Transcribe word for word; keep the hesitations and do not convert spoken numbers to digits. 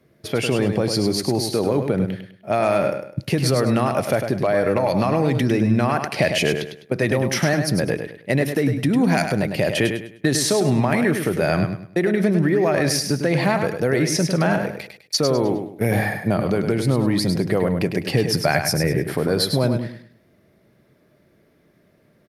especially in places with schools still open, uh, kids are not affected by it at all. Not only do they not catch it, but they don't transmit it. And if they do happen to catch it, it is so minor for them, they don't even realize that they have it. They're asymptomatic. So, uh, no, there, there's no reason to go and get the kids vaccinated for this when